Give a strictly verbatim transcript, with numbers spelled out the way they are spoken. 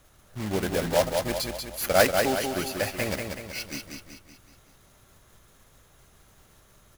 wurde der Mord mit Freitod durch Erhängen beschrieben.